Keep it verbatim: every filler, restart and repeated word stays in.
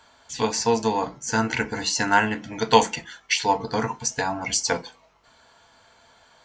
Правительство создало центры профессиональной подготовки, число которых постоянно растет.